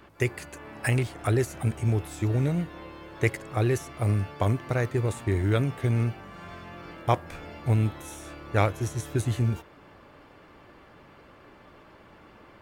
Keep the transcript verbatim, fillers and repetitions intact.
deckt eigentlich alles an Emotionen, deckt alles an Bandbreite, was wir hören können, ab. Und ja, das ist für sich ein